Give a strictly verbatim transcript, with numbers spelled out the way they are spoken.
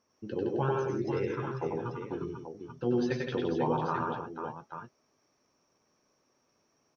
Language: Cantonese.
見到關小姐黑口黑面，都識做話打